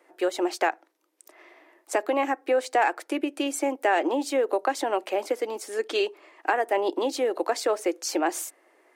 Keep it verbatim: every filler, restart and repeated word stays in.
発表しました。昨年発表したアクティビティセンターにじゅうごかしょの建設に続き、新たににじゅうごかしょを設置します。